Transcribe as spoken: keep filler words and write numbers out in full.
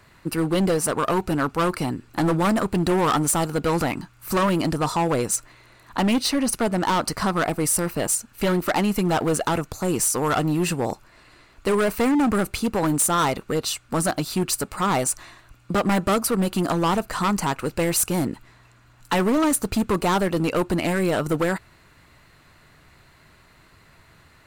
through windows that were open or broken, and the one open door on the side of the building, flowing into the hallways. I made sure to spread them out to cover every surface, feeling for anything that was out of place or unusual. There were a fair number of people inside, which wasn't a huge surprise, but my bugs were making a lot of contact with bare skin. I realized the people gathered in the open area of the warehouse